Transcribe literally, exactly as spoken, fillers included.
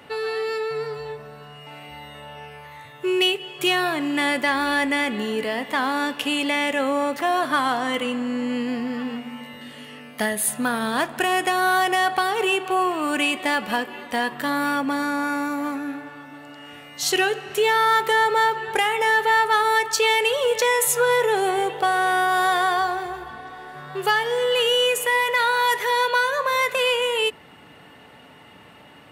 नित्यान्नदान निरताखिल रोगहारिन् तस्मात् प्रदान परिपूरित भक्तकामा श्रुत्यागम प्रणववाच्य निज स्वरूपा वल्ली